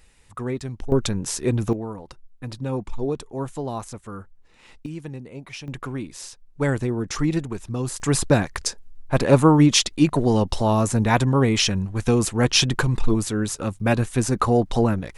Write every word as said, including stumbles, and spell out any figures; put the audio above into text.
great importance in the world, and no poet or philosopher, even in ancient Greece, where they were treated with most respect, had ever reached equal applause and admiration with those wretched composers of metaphysical polemic.